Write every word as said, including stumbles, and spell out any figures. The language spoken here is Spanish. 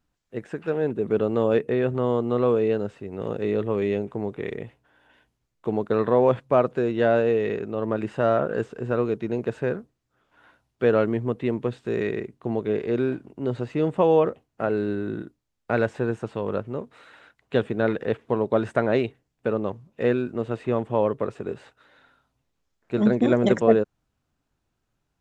Exactamente, pero no, e- ellos no, no lo veían así, ¿no? Ellos lo veían como que, como que el robo es parte ya de normalizar, es, es algo que tienen que hacer, pero al mismo tiempo, este, como que él nos hacía un favor al, al hacer estas obras, ¿no? Que al final es por lo cual están ahí, pero no, él nos hacía un favor para hacer eso, que él Ujú, tranquilamente podría.